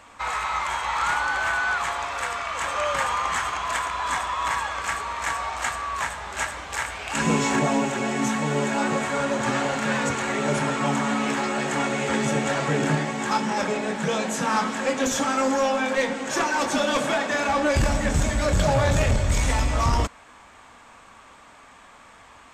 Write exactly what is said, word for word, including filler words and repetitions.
I'm having a good time and just trying to ruin it. Shout out to the fact that I'm the youngest nigga doing it.